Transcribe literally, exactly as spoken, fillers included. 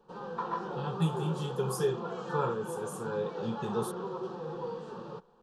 Ah, entendi. Então você. Claro, essa, essa- eu entendo a